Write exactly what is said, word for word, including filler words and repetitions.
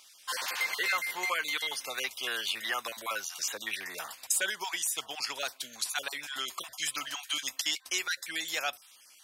Et l'info à Lyon, c'est avec euh, Julien d'Amboise. Salut Julien. Salut Boris, bonjour à tous. À la une, le campus de Lyon deux était évacué hier après.